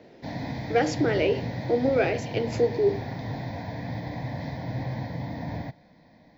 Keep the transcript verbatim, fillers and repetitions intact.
Ras Malai Omurice and Fugu